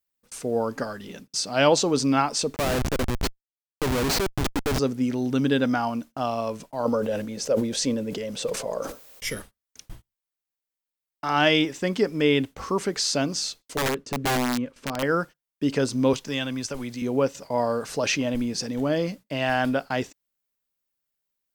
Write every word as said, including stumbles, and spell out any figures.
for Guardians. I also was not surprised that it was corrosive because of the limited amount of armored enemies that we've seen in the game so far. Sure. I think it made perfect sense for it to be fire because most of the enemies that we deal with are fleshy enemies anyway, and I think